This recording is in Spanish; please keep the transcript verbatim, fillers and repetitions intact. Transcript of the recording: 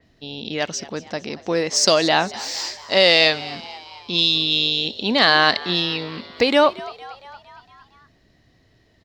y, y darse cuenta que puede sola. Eh, y, y nada, y, pero